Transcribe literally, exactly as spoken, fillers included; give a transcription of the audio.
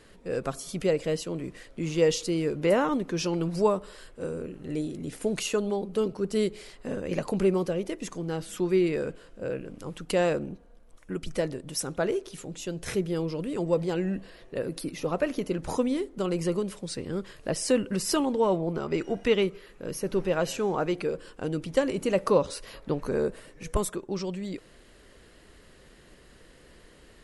euh, participé à la création du, du G H T Béarn, que j'en vois euh, les, les fonctionnements d'un côté euh, et la complémentarité, puisqu'on a sauvé, euh, euh, en tout cas, euh, l'hôpital de, de Saint-Palais, qui fonctionne très bien aujourd'hui. On voit bien, le, le, qui, je le rappelle, qui était le premier dans l'Hexagone français. Hein. La seule, le seul endroit où on avait opéré euh, cette opération avec euh, un hôpital était la Corse. Donc, euh, je pense qu'aujourd'hui...